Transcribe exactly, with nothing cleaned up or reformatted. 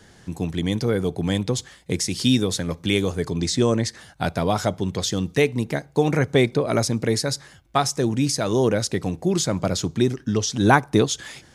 Incumplimiento de documentos exigidos en los pliegos de condiciones, hasta baja puntuación técnica con respecto a las empresas pasteurizadoras que concursan para suplir los lácteos